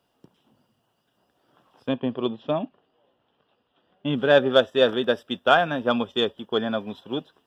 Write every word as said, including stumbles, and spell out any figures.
Sempre em produção. Em breve vai ser a vez das pitaias, né? Já mostrei aqui colhendo alguns frutos.